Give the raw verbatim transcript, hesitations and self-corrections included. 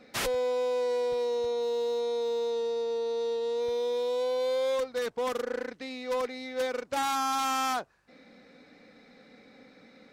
Deportivo Libertad.